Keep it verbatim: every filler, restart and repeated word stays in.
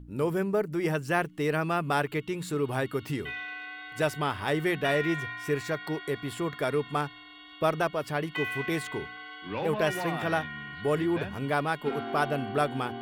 नोभेम्बर दुई हजार तेह्रमा मार्केटिङ सुरु भएको थियो, जसमा हाइवे डायरिज शीर्षकको एपिसोडका रूपमा पर्दा पछाडिको फुटेजको एउटा शृङ्खला बलिउड हङ्गामाको उत्पादन ब्लगमा